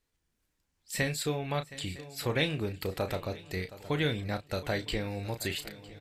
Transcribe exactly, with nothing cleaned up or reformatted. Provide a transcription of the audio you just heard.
戦争末期、ソ連軍と戦って捕虜になった体験を持つ人。